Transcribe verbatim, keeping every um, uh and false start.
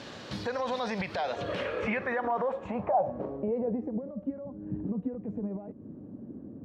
Tenemos unas invitadas. Si yo te llamo a dos chicas y ellas dicen, bueno, quiero, no quiero que se me vaya.